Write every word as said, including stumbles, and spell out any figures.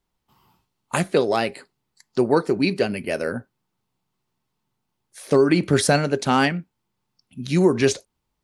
I feel like the work that we've done together, thirty percent of the time, you were just